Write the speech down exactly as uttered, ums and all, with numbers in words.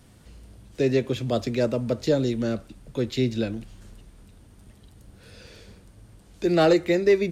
ਤੇ ਜੇ ਕੁਛ ਬਚ ਗਿਆ ਤਾਂ ਬੱਚਿਆਂ ਲਈ ਮੈਂ ਕੋਈ ਚੀਜ਼ ਲੈ ਲੂੰ। ਤੇ ਨਾਲੇ ਕਹਿੰਦੇ ਵੀ